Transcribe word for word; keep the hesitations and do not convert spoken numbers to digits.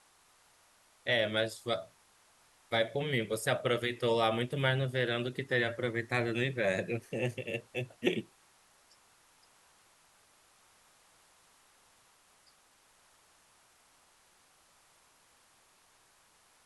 É, mas va- vai por mim. Você aproveitou lá muito mais no verão do que teria aproveitado no inverno.